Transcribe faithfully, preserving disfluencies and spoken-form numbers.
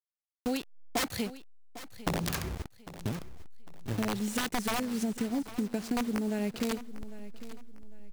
Oui, entrez. Oui, entrez. Euh, Lisa, désolée de vous interrompre, une personne vous demande à l'accueil.